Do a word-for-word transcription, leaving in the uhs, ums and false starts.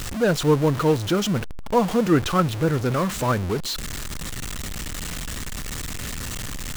That's what one calls judgment. A hundred times better than our fine wits.